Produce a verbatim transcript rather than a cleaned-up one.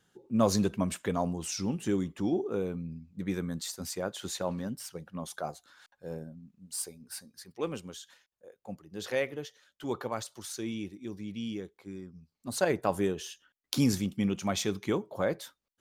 Nós ainda tomamos pequeno almoço juntos, eu e tu, hum, devidamente distanciados socialmente, se bem que no nosso caso, hum, sem, sem, sem problemas, mas eh, cumprindo as regras. Tu acabaste por sair, eu diria que, não sei, talvez quinze, vinte minutos mais cedo que eu, correto?